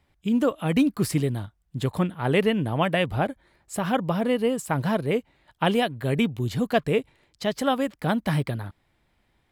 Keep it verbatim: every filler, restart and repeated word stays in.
ᱤᱧ ᱫᱚ ᱟᱹᱰᱤᱧ ᱠᱩᱥᱤ ᱞᱮᱱᱟ ᱡᱚᱠᱷᱚᱱ ᱟᱞᱮᱨᱮᱱ ᱱᱟᱶᱟ ᱰᱨᱟᱭᱵᱷᱟᱨ ᱥᱟᱦᱟᱨ ᱵᱟᱦᱨᱮ ᱨᱮ ᱥᱟᱸᱜᱷᱟᱨ ᱨᱮ ᱟᱞᱮᱭᱟᱜ ᱜᱟᱹᱰᱤ ᱵᱩᱡᱷᱟᱹᱣ ᱠᱟᱛᱮᱭ ᱪᱟᱪᱟᱞᱟᱣᱮᱫ ᱠᱟᱱ ᱛᱟᱦᱮᱸ ᱠᱟᱱᱟ ᱾